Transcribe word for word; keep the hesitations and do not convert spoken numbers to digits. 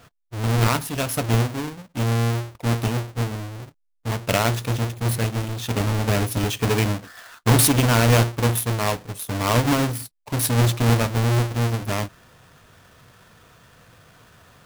nasce já sabendo e com o tempo, na prática, a gente consegue chegar num lugar assim, acho que eu deveria não seguir na área profissional, profissional, mas conseguir acho que levar bons aprendizados.